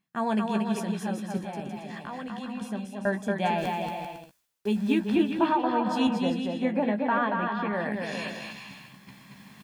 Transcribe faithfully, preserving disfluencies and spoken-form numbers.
I want to give you some hope today. I want to give you some word today. If you keep following Jesus, you're going to find the cure.